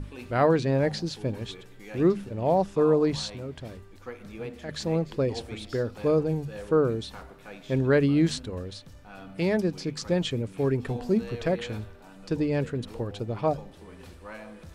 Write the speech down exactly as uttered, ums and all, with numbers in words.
Bowers Annex is finished, roof and all thoroughly snow-tight. An excellent place for spare clothing, furs, and ready-use stores, and its extension affording complete protection to the entrance porch of the hut.